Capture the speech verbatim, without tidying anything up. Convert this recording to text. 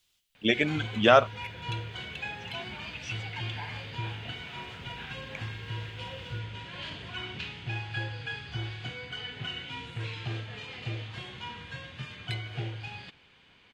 लेकिन यार